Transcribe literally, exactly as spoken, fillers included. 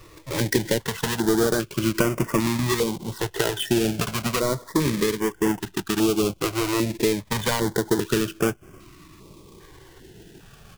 anche il fatto solo di vedere così tante famiglie affacciarsi albergo di Grazia, un albergo che in questo periodo ovviamente esalta quello che è l'aspetto